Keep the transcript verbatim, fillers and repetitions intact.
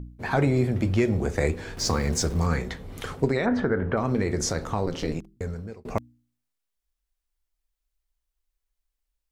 How do you even begin with a science of mind? Well, the answer that had dominated psychology in the middle part